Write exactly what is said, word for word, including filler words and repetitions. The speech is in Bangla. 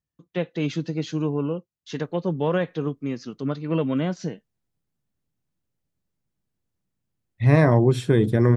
ছোট্ট একটা ইস্যু থেকে শুরু হলো, সেটা কত বড় একটা রূপ নিয়েছিল, তোমার কি এগুলো মনে আছে? হ্যাঁ, অবশ্যই। কেন